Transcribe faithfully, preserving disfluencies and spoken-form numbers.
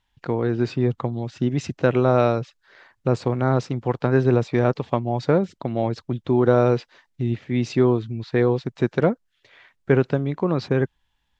co- es decir, como sí visitar las, las zonas importantes de la ciudad o famosas, como esculturas, edificios, museos, etcétera, pero también conocer